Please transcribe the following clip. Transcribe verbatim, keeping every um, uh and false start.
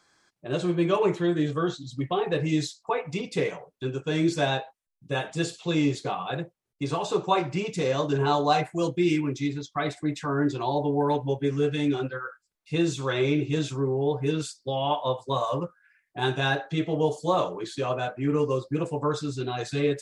And as we've been going through these verses, we find that he's quite detailed in the things that, that displease God. He's also quite detailed in how life will be when Jesus Christ returns and all the world will be living under his reign, his rule, his law of love, and that people will flow. We see all that beautiful, those beautiful verses in Isaiah